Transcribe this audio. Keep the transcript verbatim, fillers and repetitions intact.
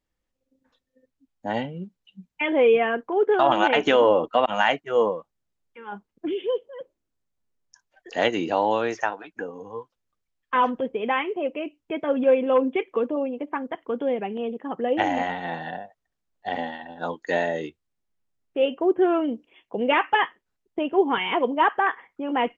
Đấy. Em thì uh, cứu Có thương bằng thì lái cũng chưa, có bằng lái chưa? chưa. Thế thì thôi sao biết được. Không, tôi sẽ đoán theo cái cái tư duy logic của tôi, những cái phân tích của tôi, thì bạn nghe thì có hợp lý không nha. À à ok. Xe cứu thương cũng gấp á, xe cứu hỏa cũng gấp á, nhưng mà